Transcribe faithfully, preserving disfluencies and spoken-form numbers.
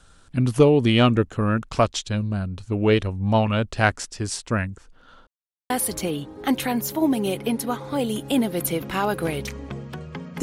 And though the undercurrent clutched him and the weight of Mona taxed his strength, and transforming it into a highly innovative power grid.